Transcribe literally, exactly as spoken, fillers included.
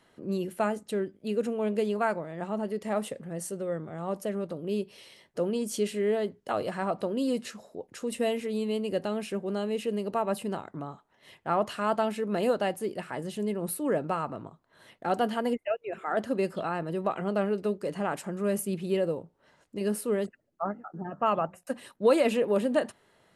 你发就是一个中国人跟一个外国人，然后他就他要选出来四对嘛，然后再说董力，董力其实倒也还好，董力出出圈是因为那个当时湖南卫视那个《爸爸去哪儿》嘛，然后他当时没有带自己的孩子，是那种素人爸爸嘛，然后但他那个小女孩儿特别可爱嘛，就网上当时都给他俩传出来 C P 了都，那个素人小女孩儿想他爸爸，他我也是我是在。